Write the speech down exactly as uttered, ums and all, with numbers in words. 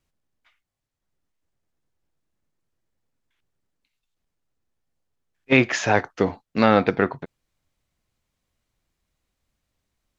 Exacto. No, no te preocupes.